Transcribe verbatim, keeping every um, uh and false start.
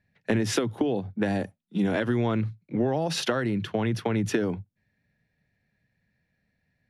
And it's so cool that, you know, everyone, we're all starting twenty twenty-two